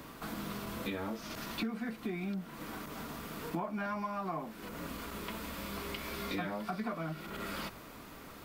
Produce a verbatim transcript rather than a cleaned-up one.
Yes. two fifteen. What now, my love? Yes. Have, have you got that?